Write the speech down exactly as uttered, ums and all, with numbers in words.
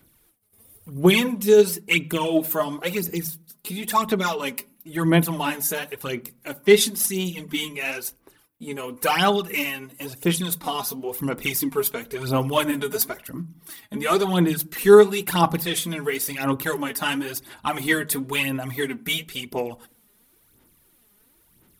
when does it go from, I guess, it's, can you talk about like your mental mindset, if like efficiency and being as, you know, dialed in as efficient as possible from a pacing perspective is on one end of the spectrum. And the other one is purely competition and racing. I don't care what my time is. I'm here to win. I'm here to beat people.